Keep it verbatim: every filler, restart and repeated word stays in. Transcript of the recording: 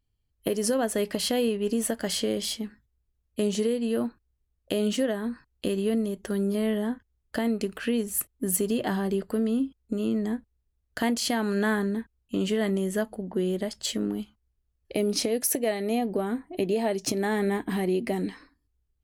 Erizooba zahika shaaha ibiri zakasheshe. Enjura eriyo enjura eriyo netonyerera kandi degrees ziri ahari ikumi niina kandi shaaha munaana enjura neeza kugwera kimwe. Emikye y'okusigara negwa eri ahari kinaana ahari igana.